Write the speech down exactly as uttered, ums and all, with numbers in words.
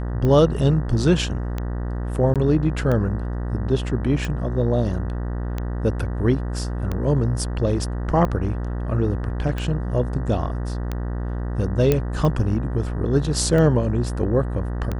Blood and position formally determined the distribution of the land that the Greeks and Romans placed property under the protection of the gods, that they accompanied with religious ceremonies the work of